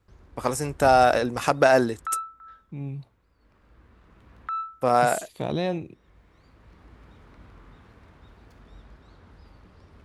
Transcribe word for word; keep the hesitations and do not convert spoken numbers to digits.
فخلاص انت المحبة قلت. مم. ف بس فعليا